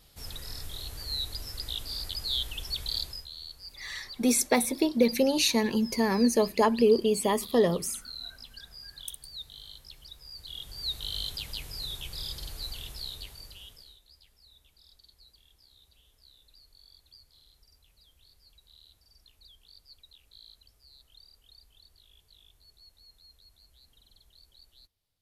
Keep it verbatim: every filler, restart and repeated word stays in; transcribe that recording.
The specific definition in terms of W is as follows.